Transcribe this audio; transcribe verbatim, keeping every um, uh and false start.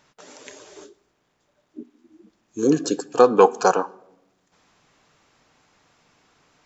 мультик про доктора